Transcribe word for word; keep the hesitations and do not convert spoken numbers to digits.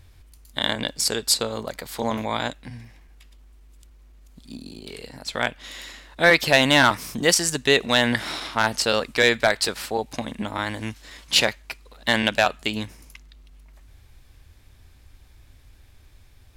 and set it to like a full on white. Yeah, that's right. Okay, now this is the bit when I had to like, go back to four point nine and check and about the